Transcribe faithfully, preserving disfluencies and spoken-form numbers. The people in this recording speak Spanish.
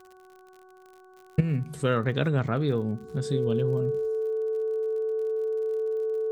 Mm, pero recarga rápido. Eso igual es bueno.